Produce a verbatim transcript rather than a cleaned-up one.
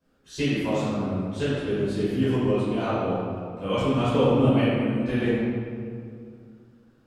se det for sig, når man selv spiller til fire fodbold, som jeg har, hvor der er også nogen, der står hundrede mand, men det er længe.